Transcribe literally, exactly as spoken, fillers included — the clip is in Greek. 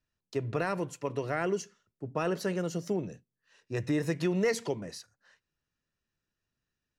Και μπράβο τους Πορτογάλους που πάλεψαν για να σωθούν. Γιατί ήρθε και η UNESCO μέσα.